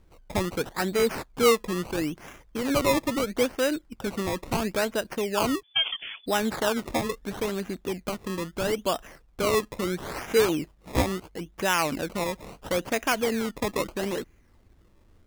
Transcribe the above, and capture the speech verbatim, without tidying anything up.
conflict, and there's still concerns. Even though it's a bit different, because, you know, Tom does that to one, one seven can't look the same as he did back in the day, but they can sing hands down, okay? So check out their new project when it